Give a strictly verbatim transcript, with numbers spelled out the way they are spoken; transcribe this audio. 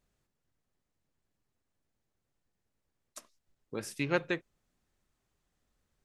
Pues fíjate